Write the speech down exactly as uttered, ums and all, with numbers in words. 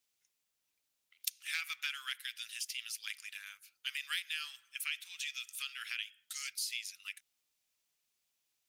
have a better record than his team is likely to have. I mean, right now, if I told you the Thunder had a good season, like